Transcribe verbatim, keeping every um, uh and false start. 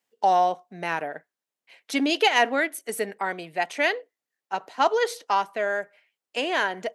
all matter. Jamaica Edwards is an Army veteran, a published author, and